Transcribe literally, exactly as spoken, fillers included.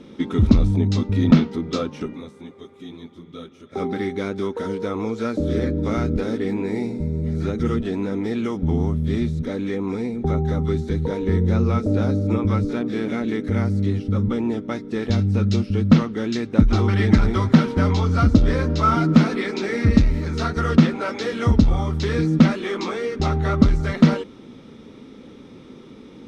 Как нас не покинет удача, нас не покинет удача. А бригаду каждому за свет подарены. За грудинами любовь искали мы. Пока высыхали голоса, снова собирали краски. Чтобы не потеряться, души трогали до глубины. А бригаду каждому за свет подарены. За грудинами любовь искали мы. Пока высыхали